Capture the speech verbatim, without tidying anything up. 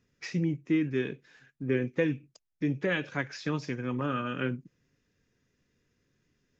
proximité de, d'une telle, d'une telle attraction, c'est vraiment un, un